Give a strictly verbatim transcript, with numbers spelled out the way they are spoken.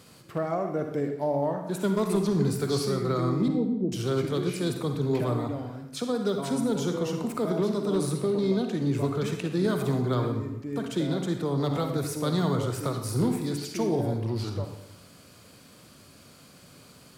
proud that they are. Jestem bardzo dumny z tego srebra, mimo że tradycja jest kontynuowana. Trzeba jednak przyznać, że koszykówka wygląda teraz zupełnie inaczej niż w okresie, kiedy ja w nią grałem. Tak czy inaczej, to naprawdę wspaniałe, że Start znów jest czołową drużyną.